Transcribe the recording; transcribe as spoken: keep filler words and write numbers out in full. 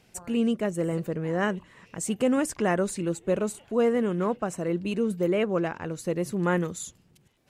clínicas de la enfermedad, así que no es claro si los perros pueden o no pasar el virus del ébola a los seres humanos.